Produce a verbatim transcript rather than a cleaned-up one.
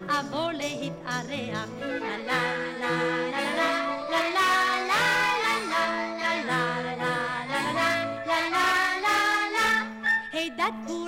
עבור להתארח. לה לה לה לה לה לה לה לה לה לה לה לה לה לה לה לה לה לה לה לה